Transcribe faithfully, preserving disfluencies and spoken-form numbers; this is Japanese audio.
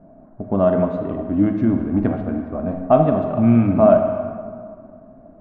行われまして、僕 ユーチューブ で見てました、実はね。あ、見てました。うん、はい。